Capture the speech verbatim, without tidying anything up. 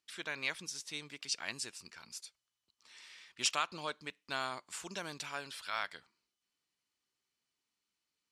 für dein Nervensystem wirklich einsetzen kannst. Wir starten heute mit einer fundamentalen Frage.